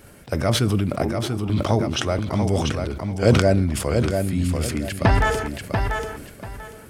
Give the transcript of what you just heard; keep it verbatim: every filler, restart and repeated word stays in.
Da gab es ja so den, da gab's ja so den Paukenschlag am Wochenende. Hört rein in die Folge. Hört rein in die Folge. Viel Spaß. Viel Spaß.